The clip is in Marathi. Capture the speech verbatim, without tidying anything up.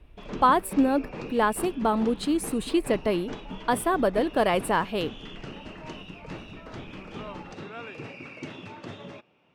पाच नग क्लासिक बांबूची सुशी चटई असा बदल करायचा आहे.